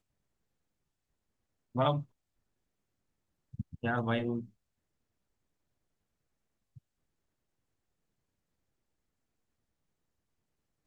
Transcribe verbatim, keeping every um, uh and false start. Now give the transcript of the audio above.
वाह। क्या भाई वो।